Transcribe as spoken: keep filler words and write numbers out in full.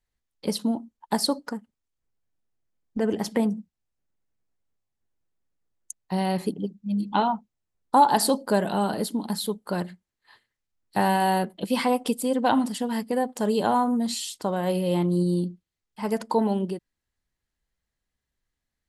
اسمه أسكر، ده بالأسباني. آه في ايه تاني؟ اه اه أسكر، اه اسمه أسكر. آه في حاجات كتير بقى متشابهة كده بطريقة مش طبيعية، يعني في حاجات كومون جدا.